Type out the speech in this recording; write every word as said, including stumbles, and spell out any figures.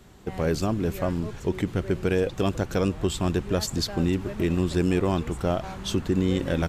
Par exemple, les femmes occupent à peu près trente à quarante pour cent des places disponibles et nous aimerions en tout cas soutenir la